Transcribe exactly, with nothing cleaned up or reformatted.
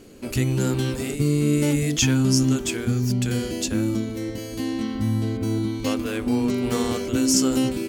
kingdom he chose the truth to tell, but they would not listen